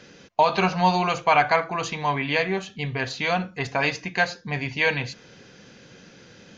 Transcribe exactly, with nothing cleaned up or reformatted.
Otros módulos para cálculos inmobiliarios, inversión, estadísticas, mediciones